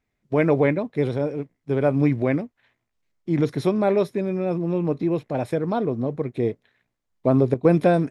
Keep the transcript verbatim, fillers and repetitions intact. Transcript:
bueno, bueno, que es de verdad muy bueno. Y los que son malos tienen unas- unos motivos para ser malos, ¿no? Porque cuando te cuentan